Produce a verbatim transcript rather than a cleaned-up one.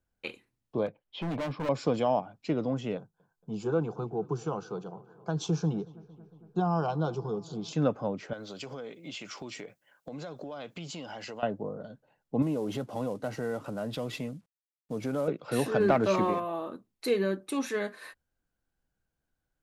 对，其实你刚说到社交啊，这个东西，你觉得你回国不需要社交，但其实你自然而然的就会有自己新的朋友圈子，就会一起出去。我们在国外毕竟还是外国人，我们有一些朋友，但是很难交心，我觉得很有很是大的区别。的，这个就是